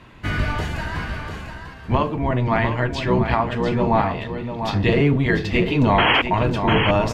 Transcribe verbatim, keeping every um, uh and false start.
Well, good morning, Lionhearts. Your old pal Jordan the Lion. Today we are taking off on a tour bus